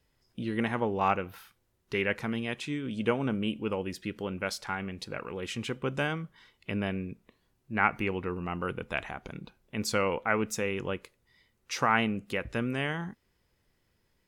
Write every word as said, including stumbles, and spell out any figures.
you're going to have a lot of data coming at you. You don't want to meet with all these people, invest time into that relationship with them, and then not be able to remember that that happened. And so I would say, like, try and get them there.